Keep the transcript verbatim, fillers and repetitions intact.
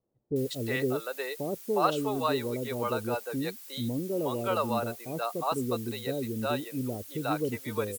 ಇಷ್ಟೇ ಅಲ್ಲದೆ ಪಾರ್ಶ್ವವಾಯುವಿಗೆ ಒಳಗಾದ ವ್ಯಕ್ತಿ ಮಂಗಳವಾರದಿಂದ ಆಸ್ಪತ್ರೆಯಲ್ಲಿದ್ದ ಎಂದು ಇಲಾಖೆ ವಿವರಿಸಿದೆ.